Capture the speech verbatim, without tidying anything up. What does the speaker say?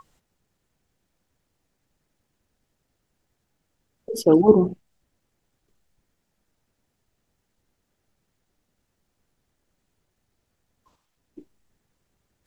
Seguro.